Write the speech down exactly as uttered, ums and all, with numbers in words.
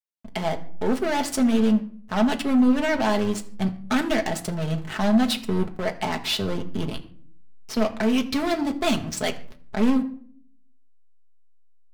at overestimating how much we're moving our bodies and underestimating how much food we're actually eating. So are you doing the things? Like, are you